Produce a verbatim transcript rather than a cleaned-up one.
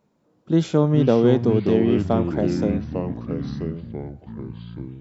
please show me the way to Dairy Farm Crescent